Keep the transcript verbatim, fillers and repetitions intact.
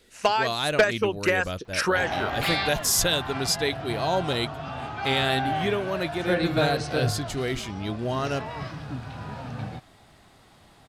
Five well, I don't special need to worry guest about that treasure. Right I think that's uh, the mistake we all make, and you don't want to get into that uh, situation. You want to